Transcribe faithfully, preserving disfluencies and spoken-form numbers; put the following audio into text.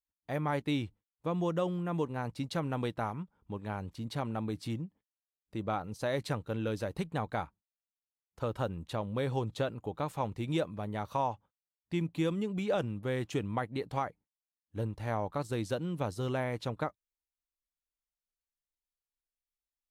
em i tê vào mùa đông năm một nghìn chín trăm năm mươi tám đến một nghìn chín trăm năm mươi chín, thì bạn sẽ chẳng cần lời giải thích nào cả. Thờ thẩn trong mê hồn trận của các phòng thí nghiệm và nhà kho, tìm kiếm những bí ẩn về chuyển mạch điện thoại, lần theo các dây dẫn và dơ le trong các